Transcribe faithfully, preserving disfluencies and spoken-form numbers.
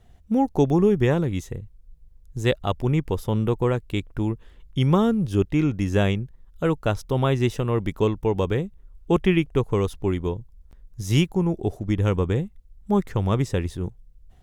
মোৰ ক'বলৈ বেয়া লাগিছে যে আপুনি পচন্দ কৰা কে'কটোৰ ইমান জটিল ডিজাইন আৰু কাষ্ট'মাইজেশ্যনৰ বিকল্পৰ বাবে অতিৰিক্ত খৰচ পৰিব। যিকোনো অসুবিধাৰ বাবে মই ক্ষমা বিচাৰিছোঁ।